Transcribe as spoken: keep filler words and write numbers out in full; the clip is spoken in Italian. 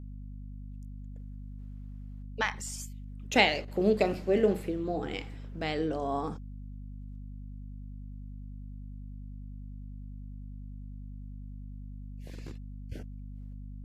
Ma s- cioè, comunque anche quello è un filmone, bello.